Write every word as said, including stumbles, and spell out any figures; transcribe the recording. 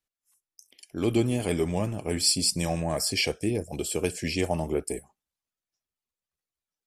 Laudonnière et Le Moyne réussissent néanmoins à s'échapper avant de se réfugier en Angleterre.